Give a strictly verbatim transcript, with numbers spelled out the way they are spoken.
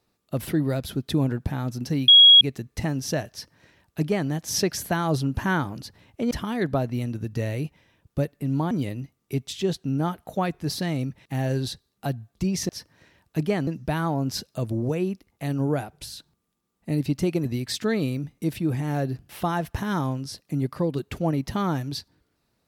of three reps with two hundred pounds until you get to ten sets. Again, that's six thousand pounds. And you're tired by the end of the day, but in my opinion, it's just not quite the same as a decent, again, balance of weight and reps. And if you take it to the extreme, if you had five pounds and you curled it twenty times,